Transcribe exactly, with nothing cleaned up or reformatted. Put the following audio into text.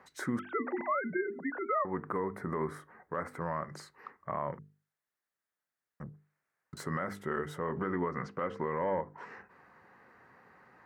to would go to those restaurants um, semester, so it really wasn't special at all.